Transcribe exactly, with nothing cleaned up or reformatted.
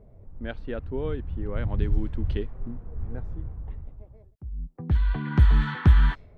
Merci à toi et puis ouais, rendez-vous au Touquet. Merci.